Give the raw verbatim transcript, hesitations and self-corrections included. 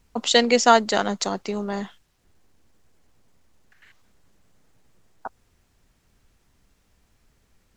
Option के साथ जाना चाहती हूँ मैं।